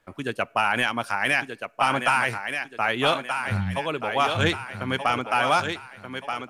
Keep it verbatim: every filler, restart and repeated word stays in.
เพื่อจะจับปลาเนี่ยเอามาขายเนี่ยปลามันตายตายเยอะเขาก็เลยบอกว่าเฮ้ยทำไมปลามันตายวะทำไมปลามัน